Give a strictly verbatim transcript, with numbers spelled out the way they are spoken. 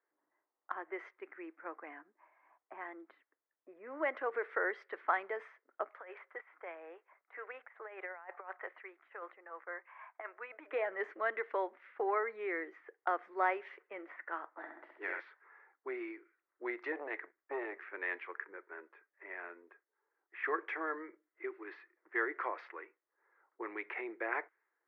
uh, this degree program, and you went over first to find us a place to stay. Two weeks later, I brought the three children over, and we began this wonderful four years of life in Scotland. Yes, we we did make a big financial commitment, and short term, it was very costly. When we came back,